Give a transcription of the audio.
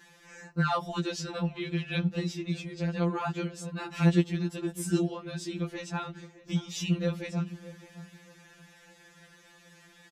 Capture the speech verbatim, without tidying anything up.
那或者是呢，我们有个人本心理学家叫 Rogers， 那他就觉得这个自我呢是一个非常理性的、非常